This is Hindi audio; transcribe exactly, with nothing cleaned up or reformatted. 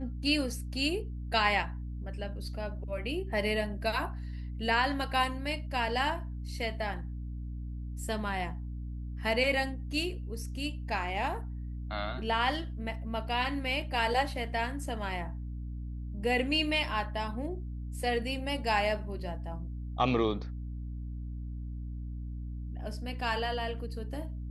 की उसकी काया, मतलब उसका बॉडी हरे रंग का, लाल मकान में काला शैतान समाया। हरे रंग की उसकी काया, हाँ। लाल मकान में काला शैतान समाया। गर्मी में आता हूँ, सर्दी में गायब हो जाता हूँ। अमरूद। उसमें काला लाल कुछ होता है?